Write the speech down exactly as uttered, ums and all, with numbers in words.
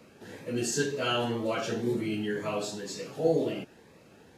and they sit down and watch a movie in your house and they say, holy,